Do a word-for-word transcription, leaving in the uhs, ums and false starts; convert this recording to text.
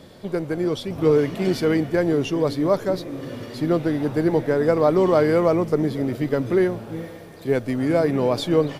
Han tenido ciclos de quince a veinte años de subas y bajas, sino que tenemos que agregar valor. Agregar valor también significa empleo, creatividad, innovación.